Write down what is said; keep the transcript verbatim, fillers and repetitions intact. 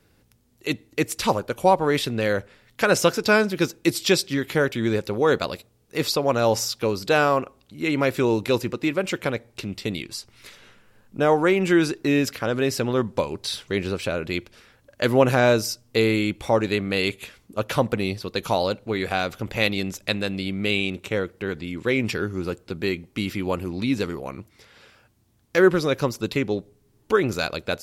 it it's tough. Like the cooperation there kind of sucks at times because it's just your character you really have to worry about. Like if someone else goes down, yeah, you might feel a little guilty, but the adventure kind of continues. Now, Rangers is kind of in a similar boat, Rangers of Shadowdeep. Everyone has a party they make, a company is what they call it, where you have companions and then the main character, the ranger, who's like the big beefy one who leads everyone. Every person that comes to the table brings that. Like that's